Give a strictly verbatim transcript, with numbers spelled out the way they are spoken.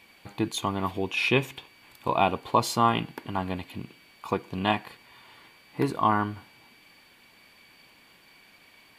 So I'm going to hold shift, he'll add a plus sign, and I'm going to click the neck, his arm,